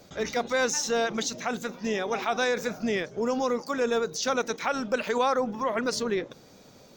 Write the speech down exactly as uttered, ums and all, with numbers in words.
الكاباس مش تتحل في الثنيه والحظاير في الثنيه، والامور الكل ان شاء الله تتحل بالحوار وبروح المسؤوليه.